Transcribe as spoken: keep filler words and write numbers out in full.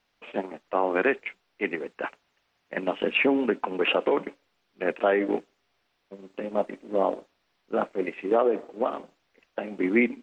en Estado de Derecho y libertad. En la sesión del conversatorio le traigo un tema titulado La felicidad del cubano está en vivir